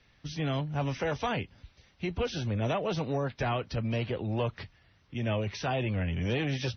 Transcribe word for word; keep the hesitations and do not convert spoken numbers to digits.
you know, have a fair fight. He pushes me. Now, that wasn't worked out to make it look, you know, exciting or anything. It was just